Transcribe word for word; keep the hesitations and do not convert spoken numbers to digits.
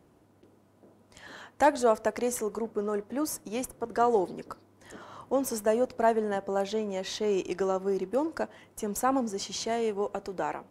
Также у автокресел группы ноль плюс есть подголовник. Он создает правильное положение шеи и головы ребенка, тем самым защищая его от удара.